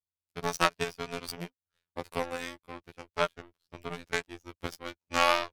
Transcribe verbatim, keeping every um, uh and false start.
що насправді я цього не розумів. От коли, коли почав перший, там другий, третій записувати на